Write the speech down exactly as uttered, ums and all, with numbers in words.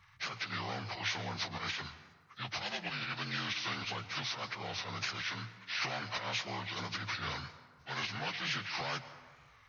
Checked your own personal information. You probably even use things like two-factor authentication, strong passwords, and a V P N. But as much as you tried,